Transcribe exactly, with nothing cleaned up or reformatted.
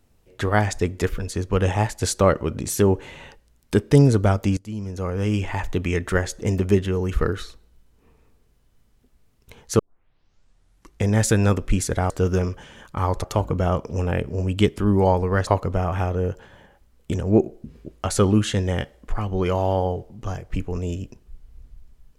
drastic differences, but it has to start with these. So the things about these demons are they have to be addressed individually first. So, and that's another piece that I'll to them. I'll talk about when I when we get through all the rest. Talk about how to, you know, what, a solution that probably all Black people need.